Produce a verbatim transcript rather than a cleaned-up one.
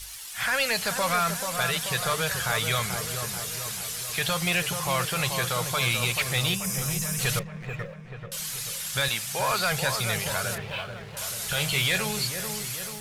همین اتفاق هم برای کتاب خیام میفته. کتاب میره تو کارتون کتاب‌های یک پنی کتاب، ولی بازم کسی نمیخره تا اینکه یه روز